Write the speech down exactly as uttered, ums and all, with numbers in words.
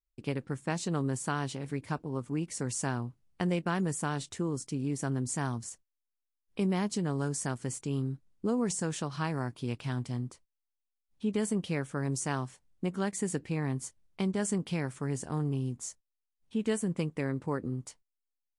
They get a professional massage every couple of weeks or so, and they buy massage tools to use on themselves. Imagine a low self-esteem, lower social hierarchy accountant. He doesn't care for himself, neglects his appearance, and doesn't care for his own needs. He doesn't think they're important.